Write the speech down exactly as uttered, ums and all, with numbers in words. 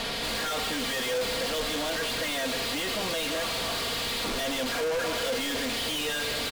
how-to videos to help you understand vehicle maintenance and the importance of using Kia